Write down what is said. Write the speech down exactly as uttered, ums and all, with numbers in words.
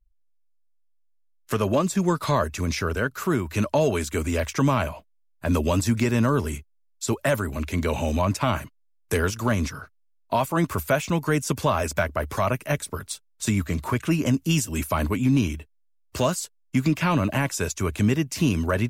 For the ones who work hard to ensure their crew can always go the extra mile, and the ones who get in early so everyone can go home on time, there's Grainger, offering professional-grade supplies backed by product experts so you can quickly and easily find what you need. Plus, you can count on access to a committed team ready to